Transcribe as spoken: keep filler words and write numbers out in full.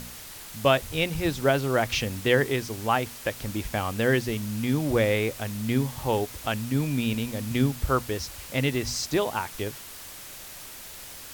But in his resurrection, there is life that can be found. There is a new way, a new hope, a new meaning, a new purpose, and it is still active.